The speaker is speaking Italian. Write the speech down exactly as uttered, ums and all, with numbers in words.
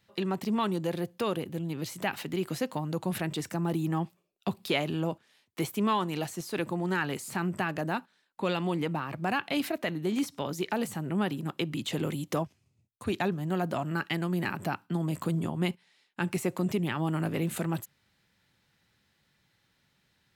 il matrimonio del rettore dell'Università Federico secondo con Francesca Marino. Occhiello, testimoni l'assessore comunale Sant'Agata con la moglie Barbara e i fratelli degli sposi Alessandro Marino e Bice Lorito. Qui almeno la donna è nominata nome e cognome, anche se continuiamo a non avere informazioni.